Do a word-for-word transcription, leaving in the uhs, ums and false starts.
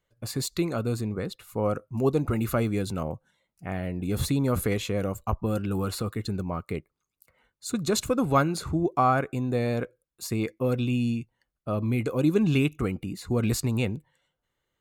assisting others invest for more than twenty-five years now, and you've seen your fair share of upper, lower circuits in the market. So, just for the ones who are in their, say, early, uh, mid, or even late twenties who are listening in,